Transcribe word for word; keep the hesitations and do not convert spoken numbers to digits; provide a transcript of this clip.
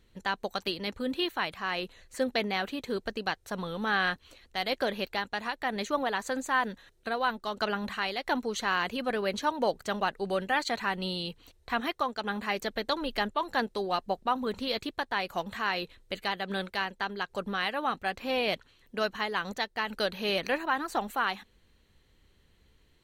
ตามปกติในพื้นที่ฝ่ายไทยซึ่งเป็นแนวที่ถือปฏิบัติเสมอมาแต่ได้เกิดเหตุการณ์ปะทะกันในช่วงเวลาสั้นๆระหว่างกองกำลังไทยและกัมพูชาที่บริเวณช่องบกจังหวัดอุบลราชธานีทำให้กองกำลังไทยจะเป็นต้องมีการป้องกันตัวปกป้องพื้นที่อธิปไตยของไทยเป็นการดำเนินการตามหลักกฎหมายระหว่างประเทศโดยภายหลังจากการเกิดเหตุรัฐบาลทั้งสองฝ่าย